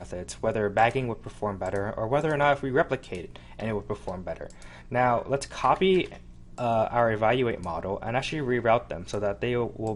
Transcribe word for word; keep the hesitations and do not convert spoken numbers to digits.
methods, whether bagging would perform better or whether or not if we replicate it and it would perform better. Now let's copy uh, our evaluate model and actually reroute them so that they will